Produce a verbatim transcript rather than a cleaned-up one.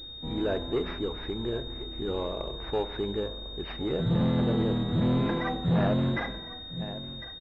E like this, your finger, your forefinger is here, and then you have F, F.